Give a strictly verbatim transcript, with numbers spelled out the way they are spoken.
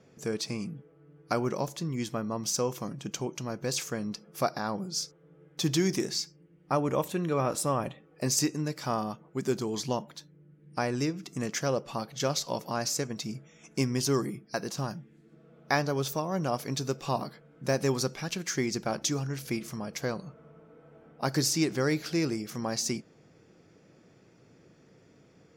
thirteen. I would often use my mum's cell phone to talk to my best friend for hours. To do this, I would often go outside and sit in the car with the doors locked. I lived in a trailer park just off I seventy in Missouri at the time, and I was far enough into the park that there was a patch of trees about two hundred feet from my trailer. I could see it very clearly from my seat.